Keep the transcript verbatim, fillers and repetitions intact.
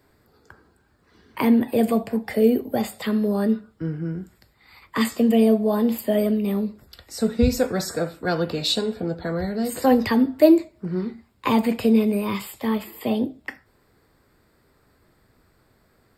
Um, Liverpool two, West Ham one. Mm-hmm. Aston Villa one, Fulham nil. So who's at risk of relegation from the Premier League? Southampton, mm-hmm. Everton and Leicester, I think.